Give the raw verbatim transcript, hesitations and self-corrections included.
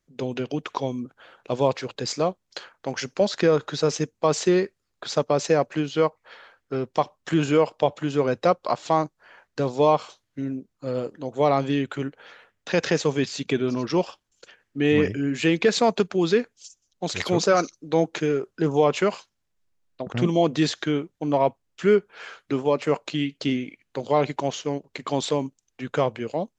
dans des routes comme la voiture Tesla. Donc, je pense que, que ça s'est passé, que ça passait à plusieurs, euh, par plusieurs, par plusieurs étapes afin d'avoir une, euh, donc voilà, un véhicule très, très sophistiqué de nos jours. Mais Oui, euh, j'ai une question à te poser en ce bien qui sûr. concerne donc euh, les voitures. Donc, tout Mhm. le monde dit qu'on n'aura plus de voitures qui, qui, donc, voilà, qui consomment, qui consomment du carburant.